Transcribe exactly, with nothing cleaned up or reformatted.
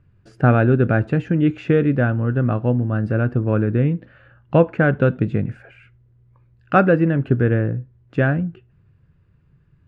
تولد بچهشون یک شعری در مورد مقام و منزلت والدین قاب کرد داد به جنیفر. قبل از اینم که بره جنگ